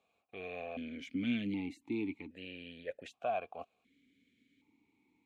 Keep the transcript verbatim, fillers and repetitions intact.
eh, smania isterica di acquistare